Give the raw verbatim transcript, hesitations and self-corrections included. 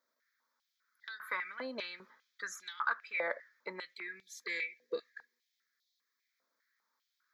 Her family name does not appear in the Domesday Book.